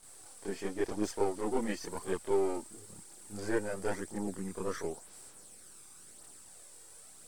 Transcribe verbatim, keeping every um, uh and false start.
То есть я где-то выспал в другом месте бы хлеб, то, наверное, даже к нему бы не подошел.